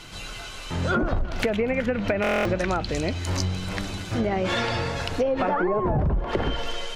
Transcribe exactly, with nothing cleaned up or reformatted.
Que tiene que ser pena que te maten, ¿eh? Ya es. Partidazo.